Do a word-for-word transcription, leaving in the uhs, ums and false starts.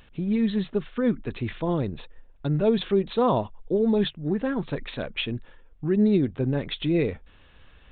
he uses the fruit that he finds, and those fruits are, almost without exception, renewed the next year.